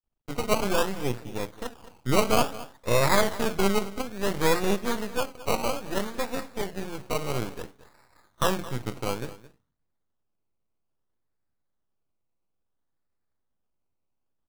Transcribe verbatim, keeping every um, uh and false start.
Bunu yani üreteceksin. Ya da e, her şey dolursuz ve zorlayıcı olacak ama yanında hep sevdiğin insanlar olacak. Hangisi kötü abi?